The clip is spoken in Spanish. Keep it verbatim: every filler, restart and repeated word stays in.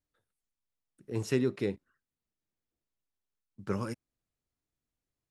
En serio que, bro,